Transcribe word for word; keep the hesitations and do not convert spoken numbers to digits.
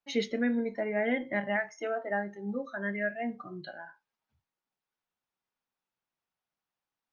Sistema immunitarioaren erreakzio bat eragiten du janari horren kontra.